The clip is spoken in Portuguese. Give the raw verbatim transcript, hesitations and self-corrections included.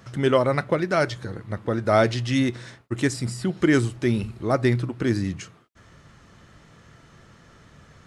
que melhorar na qualidade, cara. Na qualidade de... Porque, assim, se o preso tem lá dentro do presídio